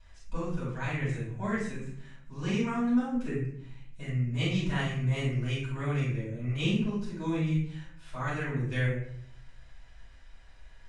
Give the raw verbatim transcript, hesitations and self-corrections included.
both of riders and horses, later on the mountain, and many times men lay groaning there, unable to go any farther with their